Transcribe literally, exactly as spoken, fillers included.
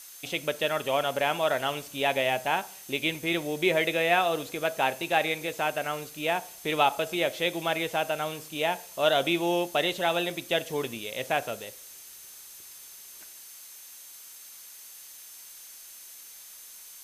अभिषेक बच्चन और John Abraham और announce किया गया था, लेकिन फिर वो भी हट गया और उसके बाद कार्तिक आर्यन के साथ अनाउंस किया, फिर वापस ही अक्षय कुमार के साथ अनाउंस किया और अभी वो परेश रावल ने पिक्चर छोड़ दी है, ऐसा सब है।